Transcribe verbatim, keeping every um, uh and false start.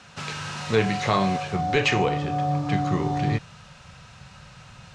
They become habituated to cruelty.